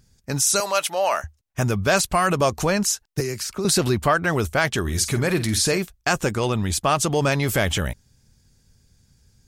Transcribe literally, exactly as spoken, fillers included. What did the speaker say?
and so much more. And the best part about Quince, they exclusively partner with factories committed to safe, ethical, and responsible manufacturing.